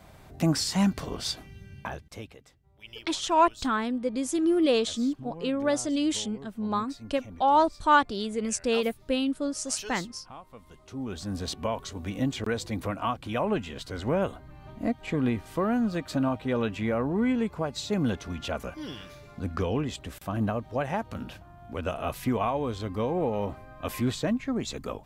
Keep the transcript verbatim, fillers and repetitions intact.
Samples. I'll take it. A short time, the dissimulation or irresolution of Monk kept all parties in a state of painful suspense. Half of the tools in this box will be interesting for an archaeologist as well. Actually, forensics and archaeology are really quite similar to each other. Hmm. The goal is to find out what happened, whether a few hours ago or a few centuries ago.